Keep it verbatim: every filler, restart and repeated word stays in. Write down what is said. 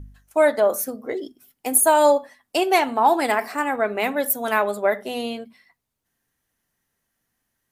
for adults who grieve. And so in that moment, I kind of remembered to when I was working